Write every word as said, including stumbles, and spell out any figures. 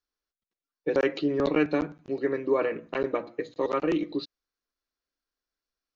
Eraikin horretan mugimenduaren hainbat ezaugarri ikusi daitezke.